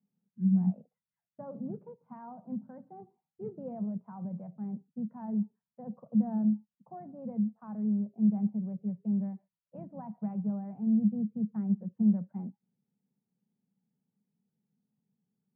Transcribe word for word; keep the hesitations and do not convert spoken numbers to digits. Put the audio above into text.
Mm-hmm. Right. So you can tell in person, you'd be able to tell the difference because the, the corrugated pottery indented with your finger is less regular, and you do see signs of fingerprints.